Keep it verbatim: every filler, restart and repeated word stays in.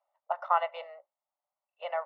are kind of in in a